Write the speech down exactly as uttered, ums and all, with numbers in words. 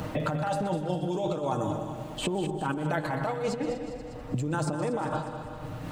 ખટાશનો મોહ પૂરો કરવાનો. શું ટામેટા ખાટા હોય છે? જૂના સમયમાં